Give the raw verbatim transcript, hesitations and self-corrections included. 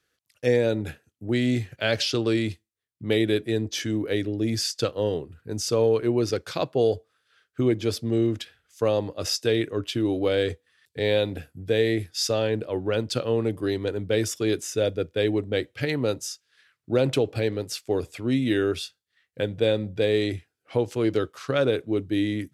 And we actually made it into a lease to own. And so it was a couple who had just moved from a state or two away, and they signed a rent to own agreement. And basically it said that they would make payments, rental payments for three years. And then they, hopefully their credit would be